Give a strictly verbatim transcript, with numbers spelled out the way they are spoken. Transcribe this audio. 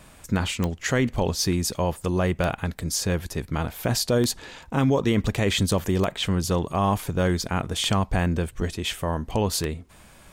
national trade policies of the Labour and Conservative manifestos, and what the implications of the election result are for those at the sharp end of British foreign policy.